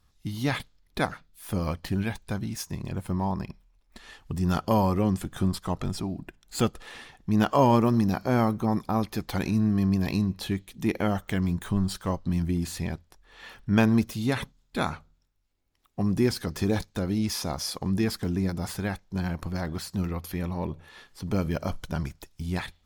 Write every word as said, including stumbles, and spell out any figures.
hjärta för tillrättavisning eller förmaning och dina öron för kunskapens ord. Så att mina öron, mina ögon, allt jag tar in med mina intryck, det ökar min kunskap, min vishet. Men mitt hjärta, om det ska tillrättavisas, om det ska ledas rätt när jag är på väg att snurra åt fel håll, så behöver jag öppna mitt hjärta.